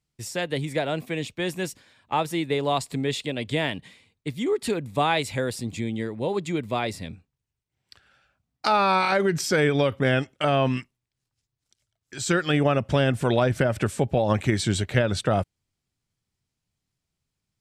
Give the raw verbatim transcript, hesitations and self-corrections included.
He said that he's got unfinished business. Obviously, they lost to Michigan again. If you were to advise Harrison Junior, what would you advise him? Uh, I would say, look, man, um, certainly you want to plan for life after football in case there's a catastrophic